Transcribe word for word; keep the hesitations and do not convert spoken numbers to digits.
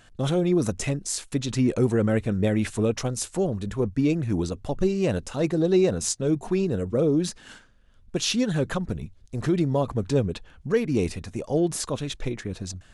Not only was the tense, fidgety, over-American Mary Fuller transformed into a being who was a poppy and a tiger lily and a snow queen and a rose, but she and her company, including Mark McDermott, radiated the old Scottish patriotism.